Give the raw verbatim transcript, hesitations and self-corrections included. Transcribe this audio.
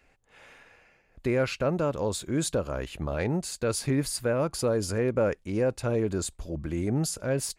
Der Standard aus Österreich meint, das Hilfswerk sei selber eher Teil des Problems als